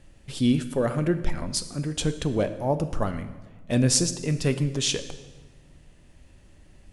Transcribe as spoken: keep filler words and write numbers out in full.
He, for a hundred pounds, undertook to wet all the priming and assist in taking the ship.